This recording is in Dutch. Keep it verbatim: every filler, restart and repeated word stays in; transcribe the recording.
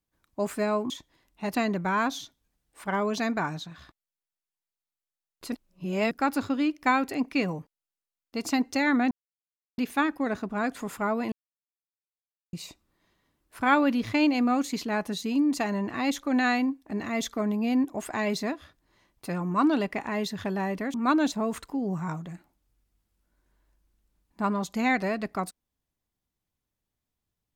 Ofwel, het zijn de baas, vrouwen zijn bazig. twee. Categorie koud en kil. Dit zijn termen die vaak worden gebruikt voor vrouwen in relaties. Vrouwen die geen emoties laten zien zijn een ijskonijn, een ijskoningin of ijzig, terwijl mannelijke ijzige leiders mannens hoofd koel houden. Dan als derde de categorie